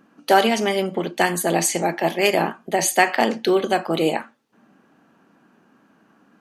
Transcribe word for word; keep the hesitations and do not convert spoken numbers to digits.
victòries més importants de la seva carrera destaca el Tour de Corea.